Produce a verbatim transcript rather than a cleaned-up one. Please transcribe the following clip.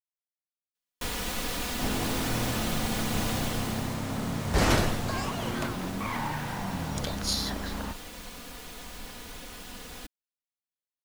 That sucks.